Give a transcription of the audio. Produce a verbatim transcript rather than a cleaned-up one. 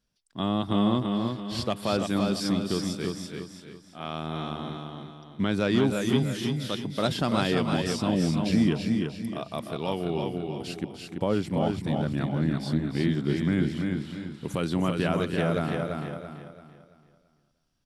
Aham, está fazendo assim que eu sei. Ah, mas aí eu fiz, só que para chamar a emoção um dia, foi logo, acho que pós-mortem da minha mãe, assim, um mês, dois meses, eu fazia uma piada que era...